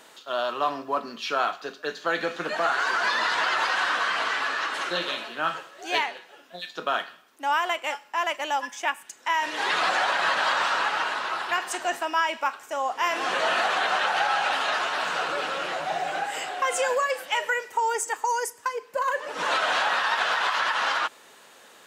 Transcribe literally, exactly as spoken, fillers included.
uh, long wooden shaft. It, it's very good for the back. Digging, you know? Yeah. It, lift the back. No, I like a, I like a long shaft. Um, not so good for my back, though. Um, has your wife ever imposed a hose pipe ban?